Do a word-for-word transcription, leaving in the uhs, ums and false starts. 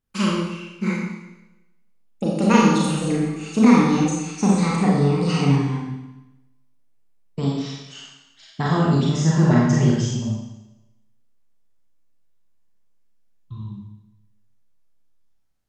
嗨，嗯，对对，那你觉得他这种就那里面算是他特别厉害的地方。对，然后你平时会玩这个游戏吗？哦